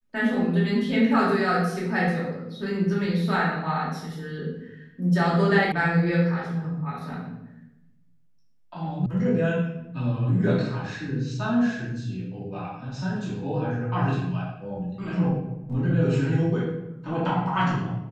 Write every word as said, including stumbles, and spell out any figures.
但是我们这边天票就要七块九的，所以你这么一算的话，其实你只要多带半个月卡是很划算的。哦，我们这边呃月卡是三十几欧吧，好像三十九欧还是二十九欧啊，我忘记。但是嗯，我们这边有学生优惠，它会打八折。